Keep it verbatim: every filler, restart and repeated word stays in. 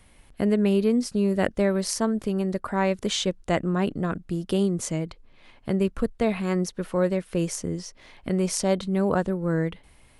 And the maidens knew that there was something in the cry of the ship that might not be gainsaid, and they put their hands before their faces, and they said no other word.